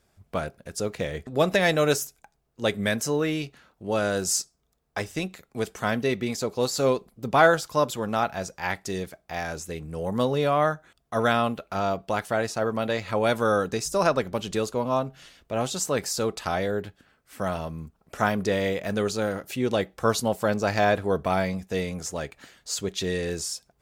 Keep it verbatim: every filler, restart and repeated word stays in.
but it's okay. One thing I noticed, like mentally, was I think with Prime Day being so close, so the buyers clubs were not as active as they normally are around uh, Black Friday, Cyber Monday. However, they still had like a bunch of deals going on, but I was just like so tired from Prime Day. And there was a few like personal friends I had who were buying things like Switches,